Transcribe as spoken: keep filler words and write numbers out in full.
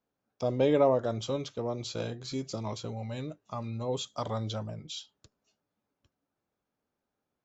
També grava cançons que van ser èxits en el seu moment amb nous arranjaments.